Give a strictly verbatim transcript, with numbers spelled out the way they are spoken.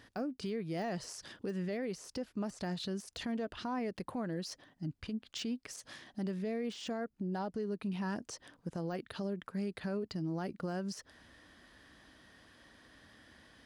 Oh dear, yes, with very stiff mustaches turned up high at the corners, and pink cheeks, and a very sharp, knobbly-looking hat, with a light-colored gray coat and light gloves.